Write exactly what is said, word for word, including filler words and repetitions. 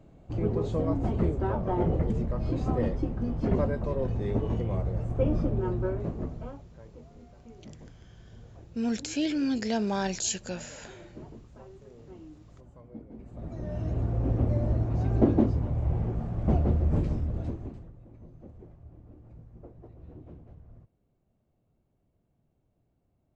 旧都正月休暇を短くして他で取ろうという動きもあるやん。Мультфильмы для мальчиков.